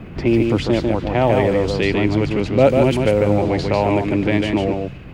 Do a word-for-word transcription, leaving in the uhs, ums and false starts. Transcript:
eighteen percent mortality of those seedlings, which was much better than what we saw in the conventional